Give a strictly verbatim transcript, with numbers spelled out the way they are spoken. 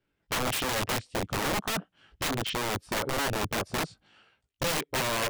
начинает расти экономика, там начинается рядовый процесс, и э,